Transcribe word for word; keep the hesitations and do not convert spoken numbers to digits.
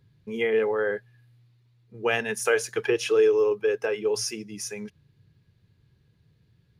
year where when it starts to capitulate a little bit, that you'll see these things.